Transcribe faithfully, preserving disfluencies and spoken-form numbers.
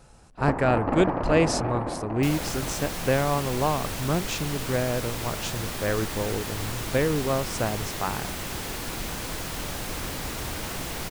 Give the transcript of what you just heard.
I got a good place amongst the leaves and sat there on a log, munching the bread and watching the fairy bowl, and very well satisfied.